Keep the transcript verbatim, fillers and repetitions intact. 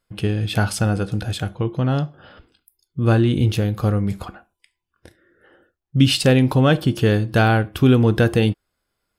که شخصا ازتون تشکر کنم، ولی اینجا این کارو میکنم. بیشترین کمکی که در طول مدت این